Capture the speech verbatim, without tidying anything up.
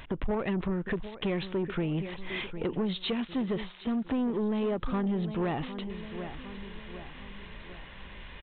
The poor emperor could scarcely breathe. It was just as if something lay upon his breast.